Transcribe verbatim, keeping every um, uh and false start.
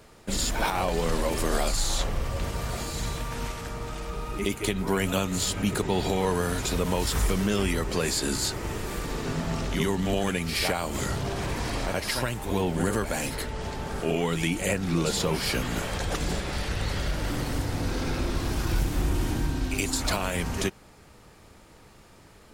Power over us. It can bring unspeakable horror to the most familiar places. Your morning shower, a tranquil riverbank, or the endless ocean. It's time to